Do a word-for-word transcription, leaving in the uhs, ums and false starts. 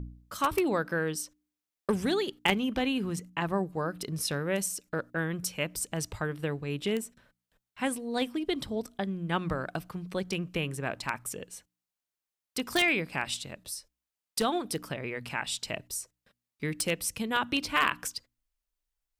coffee workers, or really anybody who's ever worked in service or earned tips as part of their wages, has likely been told a number of conflicting things about taxes. Declare your cash tips. Don't declare your cash tips. Your tips cannot be taxed.